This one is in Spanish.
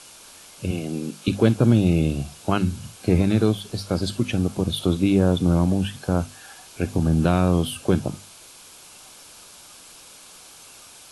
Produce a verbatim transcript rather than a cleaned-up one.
Eh, y cuéntame, Juan, ¿qué géneros estás escuchando por estos días? ¿Nueva música? ¿Recomendados? Cuéntame.